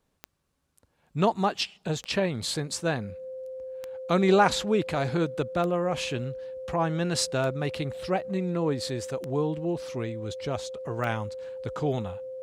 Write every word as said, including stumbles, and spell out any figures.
Not much has changed since then. Only last week I heard the Belarusian Prime Minister making threatening noises that World War Three was just around the corner.